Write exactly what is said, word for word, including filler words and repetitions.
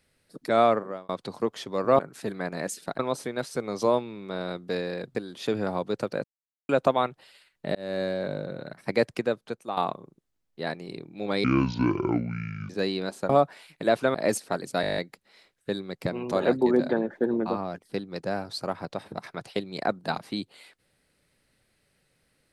كار ما بتخرجش بره الفيلم، انا اسف. المصري نفس النظام آه، ب- بالشبه هابطه بتاعت لا طبعا. آه، حاجات كده بتطلع يعني مميزة أوي، زي مثلا آه، الافلام اسف على الازعاج. فيلم كان مم، طالع بحبه جدا كده. الفيلم ده. اه الفيلم ده بصراحة تحفة، احمد حلمي ابدع فيه.